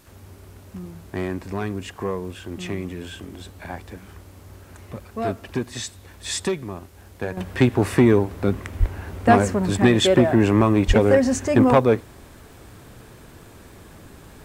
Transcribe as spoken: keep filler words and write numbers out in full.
Mm. And the language grows and changes mm. and is active. But well, the, the, the stigma that yeah. people feel that That's my, what I'm there's native speakers at. among each if other in public.